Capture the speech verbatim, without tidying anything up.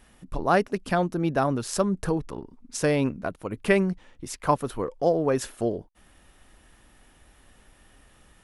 politely counted me down the sum total, saying that for the king his coffers were always full.